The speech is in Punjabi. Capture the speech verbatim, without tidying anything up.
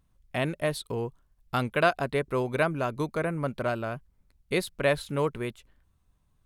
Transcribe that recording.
ਐੱਨ ਐੱਸ ਓ ਅੰਕੜਾ ਅਤੇ ਪ੍ਰੋਗਰਾਮ ਲਾਗੂਕਰਨ ਮੰਤਰਾਲਾ, ਇਸ ਪ੍ਰੈਸ ਨੋਟ ਵਿੱਚ